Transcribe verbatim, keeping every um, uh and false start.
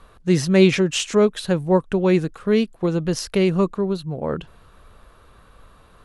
These measured strokes have worked away the creek where the Biscay hooker was moored.